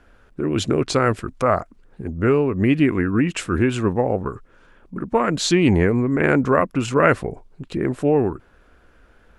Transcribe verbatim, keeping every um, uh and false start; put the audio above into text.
There was no time for thought, and Bill immediately reached for his revolver. But upon seeing him, the man dropped his rifle and came forward.